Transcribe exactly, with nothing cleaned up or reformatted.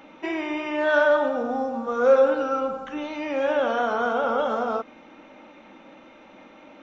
يوم القيامة